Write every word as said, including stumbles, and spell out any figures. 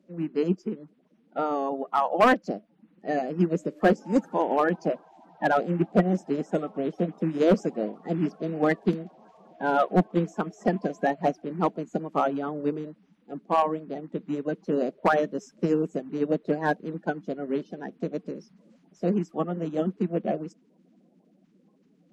relating uh, our orator. Uh, he was the first youthful orator at our Independence Day celebration two years ago, and he's been working, uh, opening some centers that has been helping some of our young women, empowering them to be able to acquire the skills and be able to have income generation activities. So he's one of the young people that we